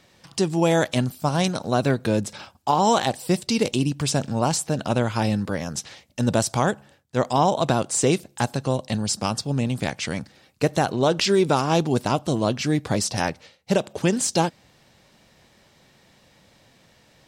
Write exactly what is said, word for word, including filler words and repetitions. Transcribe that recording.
activewear, and fine leather goods, all at fifty to eighty percent less than other high-end brands. And the best part? They're all about safe, ethical, and responsible manufacturing. Get that luxury vibe without the luxury price tag. Hit up quince dot com.